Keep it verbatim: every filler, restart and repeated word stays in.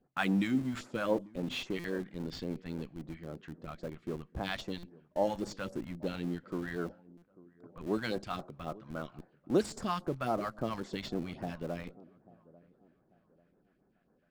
I knew you felt and shared in the same thing that we do here on Truth Talks. I could feel the passion, all the stuff that you've done in your career. But we're going to talk about the mountain. Let's talk about our conversation that we had that I